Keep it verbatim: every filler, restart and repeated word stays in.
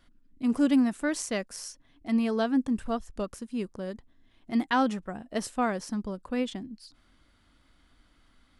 including the first six and the eleventh and twelfth books of Euclid, and algebra as far as simple equations.